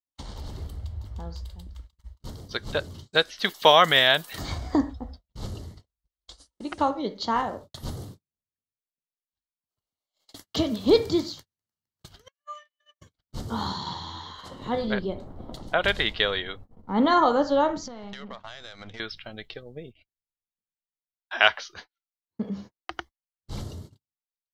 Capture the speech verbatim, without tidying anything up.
How's that? It's like, that, that's too far, man. What do you call me, a child? Can hit this. How did he get? How did he kill you? I know, that's what I'm saying. You were behind him and he was trying to kill me. Axe.